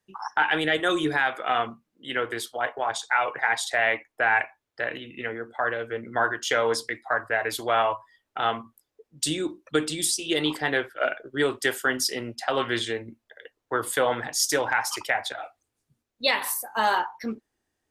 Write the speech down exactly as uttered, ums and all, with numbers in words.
I mean, I know you have, um, you know, this whitewashed out hashtag that, that, you, you know, you're part of, and Margaret Cho is a big part of that as well. Um, do you, but do you see any kind of uh, real difference in television where film has, still has to catch up? Yes, uh, com